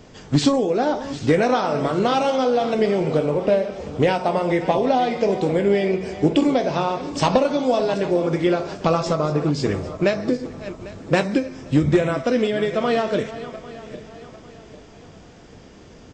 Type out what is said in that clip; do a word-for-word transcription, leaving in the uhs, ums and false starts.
විසුරුවලා general මන්නාරන් අල්ලන්න මෙහෙයුම් කරනකොට මෙයා තමන්ගේ පවුල ආයිතව තුන්වෙනුවෙන් උතුරු මැද හා සබරගමු අල්ලන්නේ කොහොමද කියලා පළාත් සභා දෙක විසිරෙනවා. නැද්ද? නැද්ද? යුද්ධ යන අතරේ මේ වෙලේ තමයි යා කරේ.